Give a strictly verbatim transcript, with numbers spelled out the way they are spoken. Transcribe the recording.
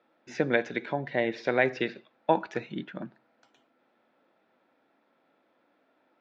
similar to the concave stellated octahedron.